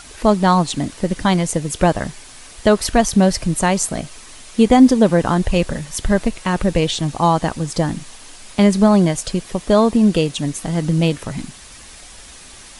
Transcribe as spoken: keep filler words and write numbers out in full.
full acknowledgment for the kindness of his brother, though expressed most concisely. He then delivered on paper his perfect approbation of all that was done, and his willingness to fulfill the engagements that had been made for him.